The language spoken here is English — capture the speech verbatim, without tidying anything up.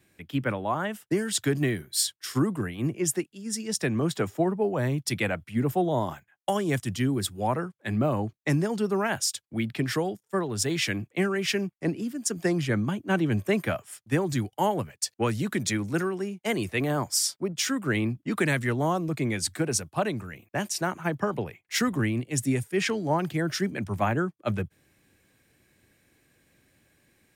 To keep it alive, there's good news. TruGreen is the easiest and most affordable way to get a beautiful lawn. All you have to do is water and mow, and they'll do the rest. Weed control, fertilization, aeration, and even some things you might not even think of. They'll do all of it, while you can do literally anything else. With TruGreen, you can have your lawn looking as good as a putting green. That's not hyperbole. TruGreen is the official lawn care treatment provider of the